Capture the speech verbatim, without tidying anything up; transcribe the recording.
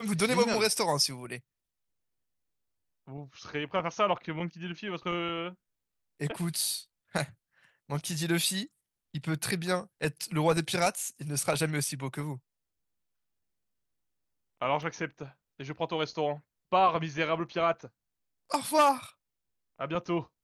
Vous donnez-moi mon restaurant si vous voulez. Vous serez prêt à faire ça alors que Monkey D. Luffy est votre... Écoute, Monkey D. Luffy, il peut très bien être le roi des pirates, il ne sera jamais aussi beau que vous. Alors j'accepte, et je prends ton restaurant. Pars, misérable pirate. Au revoir. À bientôt.